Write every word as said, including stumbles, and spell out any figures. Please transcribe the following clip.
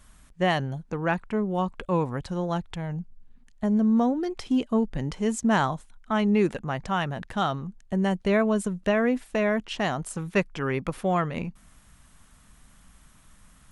Then the rector walked over to the lectern, and the moment he opened his mouth, I knew that my time had come, and that there was a very fair chance of victory before me.